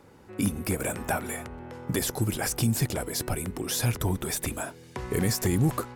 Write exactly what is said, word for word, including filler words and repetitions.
Inquebrantable. Descubre las quince claves para impulsar tu autoestima. En este ebook